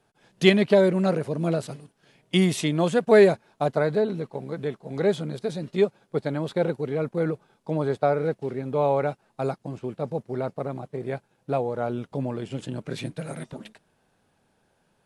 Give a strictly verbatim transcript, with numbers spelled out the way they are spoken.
tiene que haber una reforma a la salud. Y si no se puede a, a través del, del Congreso en este sentido, pues tenemos que recurrir al pueblo como se está recurriendo ahora a la consulta popular para materia laboral, como lo hizo el señor presidente de la República.